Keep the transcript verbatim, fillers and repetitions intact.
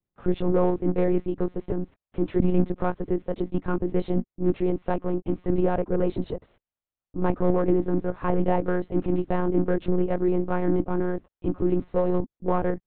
Crucial roles in various ecosystems, contributing to processes such as decomposition, nutrient cycling, and symbiotic relationships. Microorganisms are highly diverse and can be found in virtually every environment on Earth, including soil, water,